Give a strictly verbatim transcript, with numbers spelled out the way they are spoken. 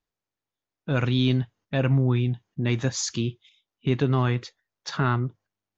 Yr un er mwyn neu ddysgu, hyd yn oed tan